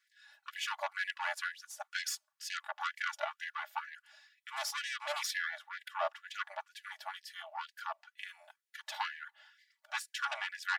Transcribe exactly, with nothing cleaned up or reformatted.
I'll be sure Community Blazers. It's the best soccer podcast out there by far. In this video mini-series, World Corrupt, we're talking about the twenty twenty-two World Cup in Qatar. This tournament is very